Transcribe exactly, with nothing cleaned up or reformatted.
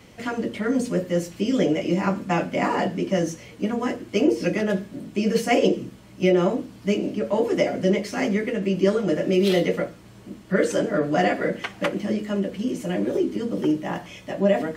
Come to terms with this feeling that you have about Dad, because you know what, things are going to be the same. You know, they, you're over there. The next side, you're going to be dealing with it, maybe in a different person or whatever, but until you come to peace. And I really do believe that, that whatever